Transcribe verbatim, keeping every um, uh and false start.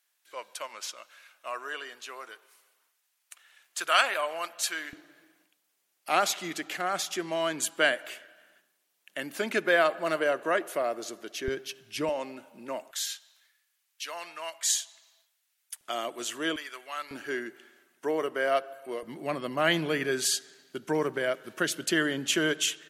Bob Thomas. I, I really enjoyed it. Today I want to ask you to cast your minds back and think about one of our great fathers of the church, John Knox. John Knox uh, was really the one who brought about, well, one of the main leaders that brought about the Presbyterian Church